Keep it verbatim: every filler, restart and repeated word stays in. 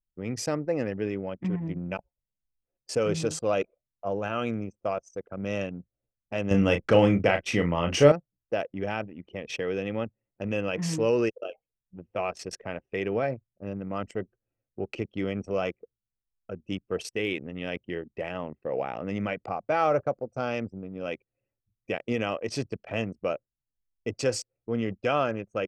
doing something and they really want you mm-hmm. to do nothing. So mm-hmm. it's just like allowing these thoughts to come in and then like going back to your mantra that you have that you can't share with anyone. And then like mm-hmm. slowly like the thoughts just kind of fade away. And then the mantra will kick you into like a deeper state. And then you're like, you're down for a while. And then you might pop out a couple times and then you're like, yeah, you know, it just depends. But it just, when you're done, it's like